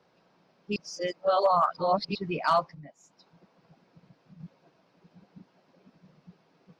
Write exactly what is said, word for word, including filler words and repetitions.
He said "Well" to the alchemist.